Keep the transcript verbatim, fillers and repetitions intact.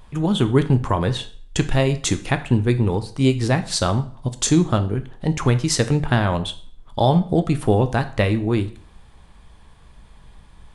It was a written promise to pay to Captain Vignoles the exact sum of two hundred and twenty-seven pounds on or before that day week.